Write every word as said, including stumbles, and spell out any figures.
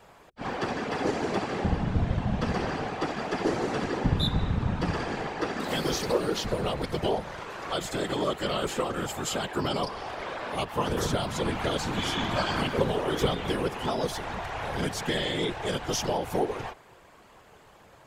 And the starters start out with the ball. Let's take a look at our starters for Sacramento. Up front is Thompson and Cousins. The ball is out there with Collison. And it's Gay in at the small forward.